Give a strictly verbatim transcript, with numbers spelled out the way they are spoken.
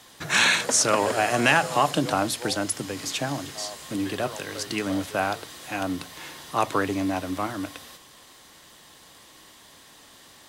So, and that oftentimes presents the biggest challenges when you get up there, is dealing with that and operating in that environment.